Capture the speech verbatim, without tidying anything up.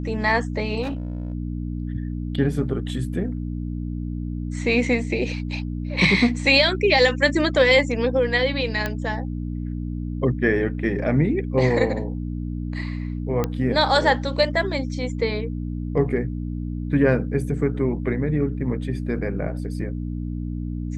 atinaste. ¿Quieres otro chiste? Sí, sí, sí. Sí, aunque ya la próxima te voy a decir mejor una adivinanza. Ok, ok. ¿A mí o, o a quién? No, o sea, O, tú cuéntame el chiste. ok. Tú ya, este fue tu primer y último chiste de la sesión.